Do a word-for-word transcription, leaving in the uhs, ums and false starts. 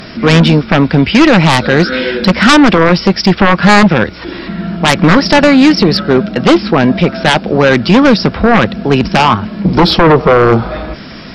ranging from computer hackers to Commodore sixty-four converts. Like most other users group, this one picks up where dealer support leaves off. This sort of uh,